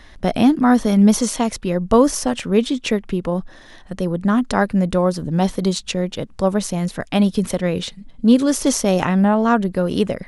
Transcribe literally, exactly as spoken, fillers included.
But Aunt Martha and Missus Saxby are both such rigid church people that they would not darken the doors of the Methodist Church at Plover Sands for any consideration. Needless to say, I am not allowed to go either.